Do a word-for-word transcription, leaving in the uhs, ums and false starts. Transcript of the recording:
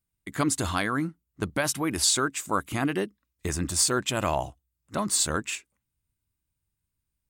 It comes to hiring, the best way to search for a candidate isn't to search at all. Don't search.